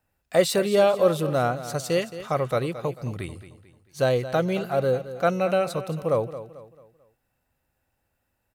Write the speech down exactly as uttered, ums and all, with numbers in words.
ऐश्वर्या अर्जुनआ सासे भारतारि फावखुंग्रि जाय तामिल आरो कन्नाड़ा सावथुनफोराव फाव खालामो।